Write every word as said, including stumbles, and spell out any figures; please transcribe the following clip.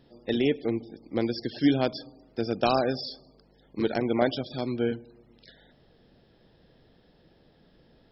erlebt und man das Gefühl hat, dass er da ist und mit einem Gemeinschaft haben will.